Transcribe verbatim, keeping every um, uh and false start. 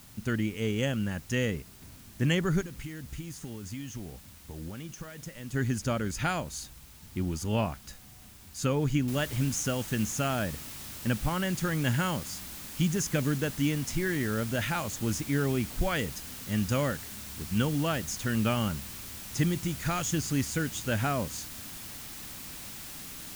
thirty a m that day. The neighborhood appeared peaceful as usual, but when he tried to enter his daughter's house, it was locked. So he let himself inside, and upon entering the house, he discovered that the interior of the house was eerily quiet and dark, with no lights turned on. Timothy cautiously searched the house.